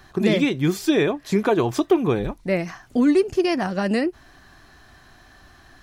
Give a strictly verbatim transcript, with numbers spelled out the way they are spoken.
근데 네. 이게 뉴스예요? 지금까지 없었던 거예요? 네. 올림픽에 나가는